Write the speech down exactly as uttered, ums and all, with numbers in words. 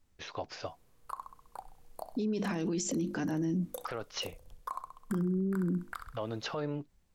수가 없어. 이미 다 알고 있으니까 나는. 그렇지. 음. 너는 처음